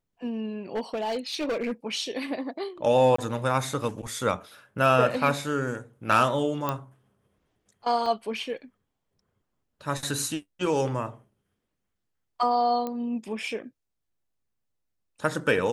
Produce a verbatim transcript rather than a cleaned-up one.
嗯，我回来是或者是不是？哦，只能回答是和不是啊。那它对，是南欧吗？呃，不是，它是西欧吗？嗯，不是，它是北欧